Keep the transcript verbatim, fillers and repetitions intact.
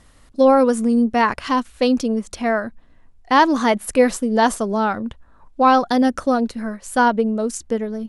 Laura was leaning back, half fainting with terror, Adelheid scarcely less alarmed, while Enna clung to her, sobbing most bitterly.